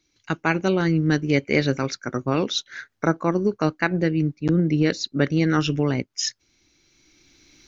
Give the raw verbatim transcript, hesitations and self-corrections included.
A part de la immediatesa dels caragols, recordo que al cap de vint-i-un dies venien els bolets.